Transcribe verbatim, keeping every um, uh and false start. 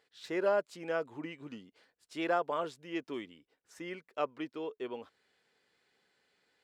সেরা চীনা ঘুড়িগুলি চেরা বাঁশ দিয়ে তৈরি, সিল্ক আবৃত এবং